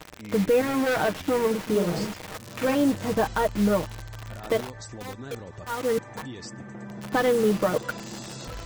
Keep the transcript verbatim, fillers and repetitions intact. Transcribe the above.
The barrier of human feeling, strained to the utmost, that suddenly broke.